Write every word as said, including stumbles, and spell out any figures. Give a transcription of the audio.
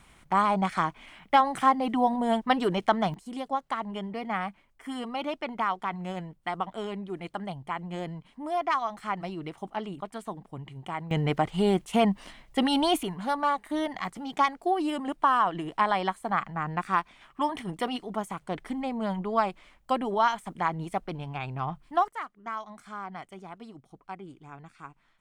ได้นะคะดาวอังคารในดวงเมืองมันอยู่ในตำแหน่งที่เรียกว่าการเงินด้วยนะคือไม่ได้เป็นดาวการเงินแต่บังเอิญอยู่ในตำแหน่งการเงินเมื่อดาวอังคารมาอยู่ในภพอริก็จะส่งผลถึงการเงินในประเทศเช่นจะมีหนี้สินเพิ่มมากขึ้นอาจจะมีการกู้ยืมหรือเปล่าหรืออะไรลักษณะนั้นนะคะรวมถึงจะมีอุปสรรคเกิดขึ้นในเมืองด้วยก็ดูว่าสัปดาห์นี้จะเป็นยังไงเนาะนอกจากดาวอังคารน่ะจะย้ายไปอยู่ภพอริแล้วนะคะ